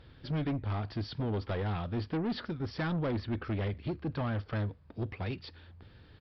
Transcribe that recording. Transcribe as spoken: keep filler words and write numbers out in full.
moving parts, as small as they are, there's the risk that the sound waves we create hit the diaphragm or plate,